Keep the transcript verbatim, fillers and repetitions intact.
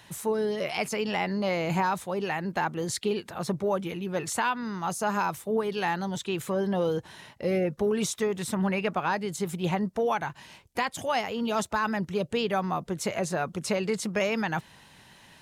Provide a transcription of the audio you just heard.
fået altså en eller anden øh, herrefru et eller andet, der er blevet skilt, og så bor de alligevel sammen, og så har fru et eller andet måske fået noget øh, boligstøtte, som hun ikke er berettiget til, fordi han bor der. Der tror jeg egentlig også bare, at man bliver bedt om at betale, altså betale det tilbage, man har.